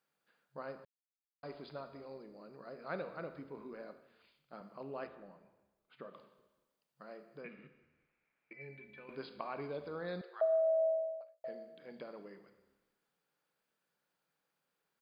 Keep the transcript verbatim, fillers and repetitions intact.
right? Life is not the only one, right? I know I know people who have um, a lifelong struggle, right? That end until this body that they're in and, and done away with.